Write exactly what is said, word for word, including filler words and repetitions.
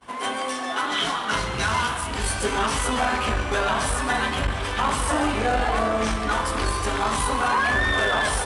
Awesome, yeah, not Mister Awesome, I can't